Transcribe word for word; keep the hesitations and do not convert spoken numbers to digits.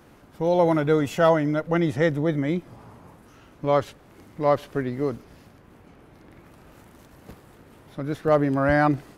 So all I want to do is show him that when his head's with me, life's, life's pretty good. So just rub him around.